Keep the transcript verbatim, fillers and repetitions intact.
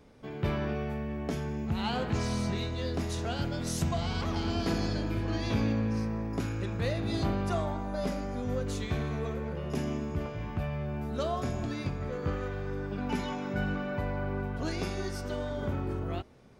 I've seen you trying to smile and please, and baby, it don't make what you were. Lonely girl, please don't cry.